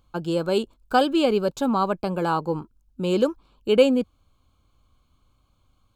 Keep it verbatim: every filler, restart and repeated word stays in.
ஆகியவை கல்வியறிவற்ற மாவட்டங்களாகும், மேலும் இடைநிற்ற்